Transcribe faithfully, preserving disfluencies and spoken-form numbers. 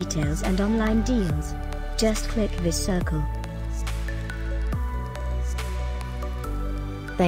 details and online deals. Just click this circle.